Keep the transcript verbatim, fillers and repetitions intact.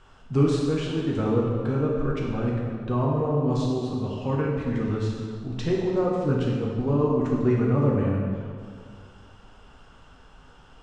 Those specially developed gutta-percha-like abdominal muscles of the hardened pugilist will take without flinching a blow which would leave another man